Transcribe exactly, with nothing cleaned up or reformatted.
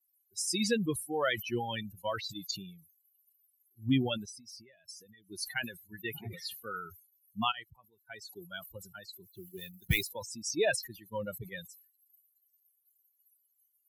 the season before I joined the varsity team, we won the C C S, and it was kind of ridiculous nice. for my public high school, Mount Pleasant High School, to win the baseball C C S because you're going up against